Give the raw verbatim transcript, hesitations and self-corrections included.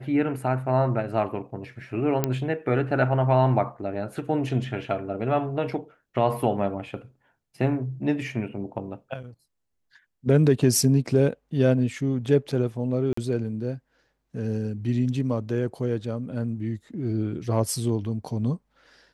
yarım saat falan ben zar zor konuşmuşuzdur. Onun dışında hep böyle telefona falan baktılar. Yani sırf onun için dışarı çağırdılar beni. Ben bundan çok rahatsız olmaya başladım. Sen ne düşünüyorsun bu konuda? Evet. Ben de kesinlikle yani şu cep telefonları özelinde e, birinci maddeye koyacağım en büyük e, rahatsız olduğum konu.